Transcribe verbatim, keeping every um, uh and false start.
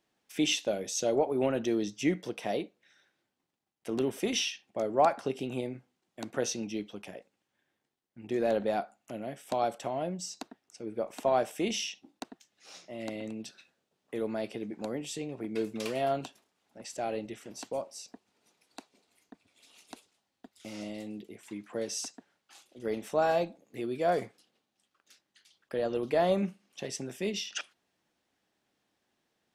fish though. So what we want to do is duplicate the little fish by right clicking him and pressing duplicate. And do that about, I don't know, five times. So we've got five fish, and it'll make it a bit more interesting if we move them around. They start in different spots. And if we press a green flag, here we go. Got our little game, chasing the fish.